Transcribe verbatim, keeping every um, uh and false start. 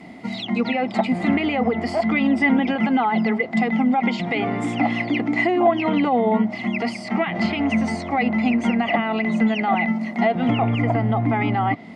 You'll be too familiar with the screams in the middle of the night, the ripped open rubbish bins, the poo on your lawn, the scratchings, the scrapings and the howlings in the night. Urban foxes are not very nice.